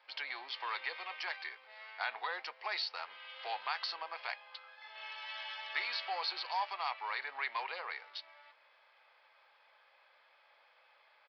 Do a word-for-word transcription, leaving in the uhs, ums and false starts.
to use for a given objective and where to place them for maximum effect. These forces often operate in remote areas.